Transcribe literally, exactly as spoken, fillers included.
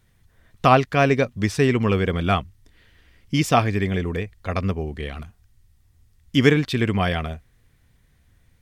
താൽക്കാലിക വിസയിലുമുള്ളവരുമെല്ലാം ഈ സാഹചര്യങ്ങളിലൂടെ കടന്നുപോവുകയാണ്. ഇവരിൽ ചിലരുമായാണ്